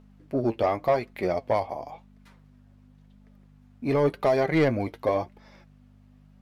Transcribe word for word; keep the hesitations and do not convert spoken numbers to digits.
puhutaan kaikkea pahaa. Iloitkaa ja riemuitkaa,